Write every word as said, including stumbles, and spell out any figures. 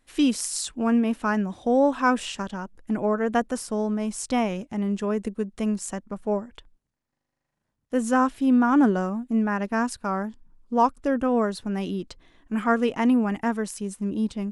Feasts one may find the whole house shut up, in order that the soul may stay and enjoy the good things set before it. The Zafi Manalo in Madagascar lock their doors when they eat, and hardly anyone ever sees them eating.